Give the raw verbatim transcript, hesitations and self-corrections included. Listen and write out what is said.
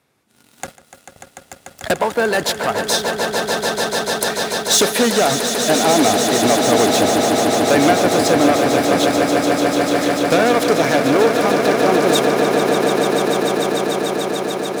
About alleged crimes. Sophia and Anna is not Norwegian. They met at a seminar in the Thereafter they had no contact on the